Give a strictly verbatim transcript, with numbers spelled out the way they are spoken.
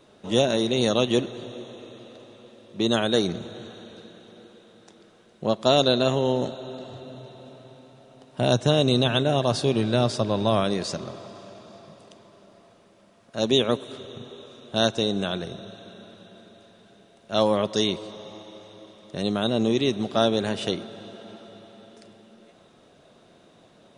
جاء إليه رجل بنعلين وقال له: هاتان نعلا رسول الله صلى الله عليه وسلم، أبيعك هاتين النعلين أو أعطيك، يعني معناه أنه يريد مقابلها شيء.